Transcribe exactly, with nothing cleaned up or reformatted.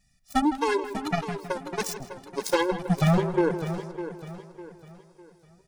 Sometimes the cause of listening to the sound of your